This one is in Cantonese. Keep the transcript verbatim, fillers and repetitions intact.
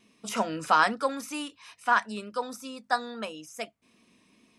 重返公司發現公司燈未熄